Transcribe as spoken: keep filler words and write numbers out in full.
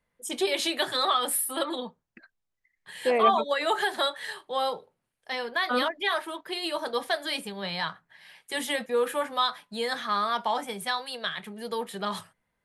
其实这也是一个很好的思路。对，哦，然后我有可能，我，哎呦，那你要是这样说，可以有很多犯罪行为啊，就是比如说什么银行啊、保险箱密码，这不就都知道？